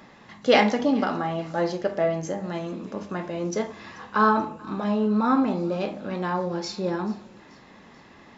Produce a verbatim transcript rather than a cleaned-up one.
Okay, I'm talking about my biological parents, uh, my both my parents. Uh, um, my mom and dad, when I was young,